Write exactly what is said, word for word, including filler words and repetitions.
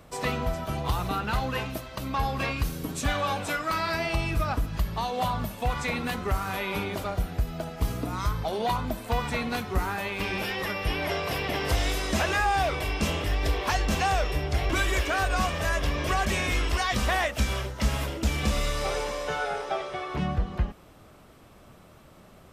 I'm an oldie, mouldy, too old to rave. One foot in the grave. One foot in the grave. Hello! Hello! Will you turn off that bloody racket?